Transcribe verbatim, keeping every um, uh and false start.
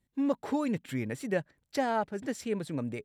ꯃꯈꯣꯏꯅ ꯇ꯭ꯔꯦꯟ ꯑꯁꯤꯗ ꯆꯥ ꯐꯖꯅ ꯁꯦꯝꯕꯁꯨ ꯉꯝꯗꯦ!